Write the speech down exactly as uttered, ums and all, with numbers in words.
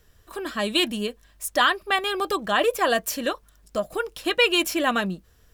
যখন হাইওয়ে দিয়ে স্টান্টম্যানের মতো গাড়ি চালাচ্ছিল তখন ক্ষেপে গেছিলাম আমি।